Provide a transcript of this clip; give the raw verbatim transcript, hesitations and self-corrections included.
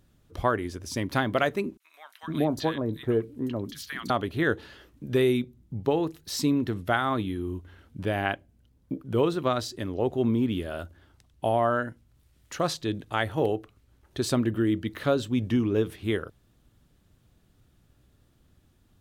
parties at the same time. But I think more importantly, more importantly to, to you know, to stay on topic here, they both seem to value that those of us in local media are trusted, I hope, to some degree because we do live here.